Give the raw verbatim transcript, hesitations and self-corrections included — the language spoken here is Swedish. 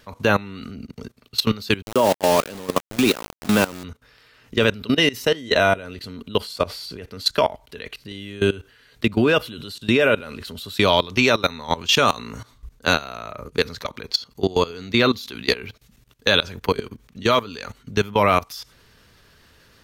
att den som den ser ut idag har enorma problem. Men jag vet inte om det i sig är en liksom låtsasvetenskap direkt. Det, är ju, det går ju absolut att studera den liksom sociala delen av kön eh, vetenskapligt. Och en del studier är jag säker på gör väl det. Det är väl bara att